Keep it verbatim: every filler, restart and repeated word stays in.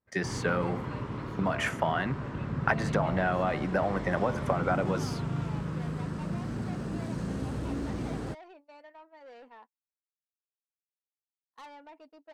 Just so much fun. I just don't know, uh, the only thing that wasn't fun about it was El ginero no me deja. Además que estoy